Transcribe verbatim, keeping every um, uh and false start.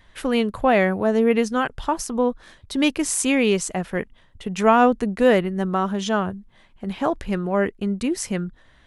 inquire whether it is not possible to make a serious effort to draw out the good in the Mahajan and help him or induce him